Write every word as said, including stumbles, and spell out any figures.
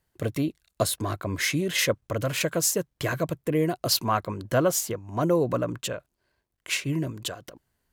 प्रति अस्माकं शीर्षप्रदर्शकस्य त्यागपत्रेण अस्माकं दलस्य मनोबलं च क्षीणं जातम्।